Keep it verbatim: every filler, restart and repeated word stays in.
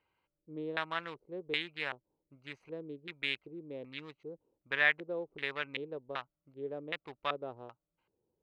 मेरा मन उसलै बेही गेआ जिसलै मिगी बेकरी मेन्यू च ब्रैड्ड दा ओह् फ्लेवर नेईं लब्भा जेह्ड़ा में तुप्पा दा हा।